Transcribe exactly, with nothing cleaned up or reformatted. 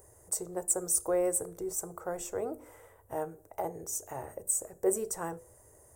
to knit some squares and do some crocheting, um, and uh, it's a busy time.